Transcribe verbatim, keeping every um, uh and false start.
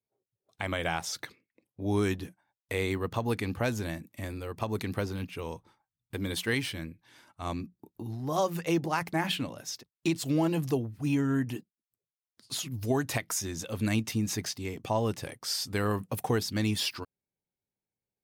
I might ask, would a Republican president and the Republican presidential administration um, love a black nationalist? It's one of the weird vortexes of nineteen sixty-eight politics. There are, of course, many str-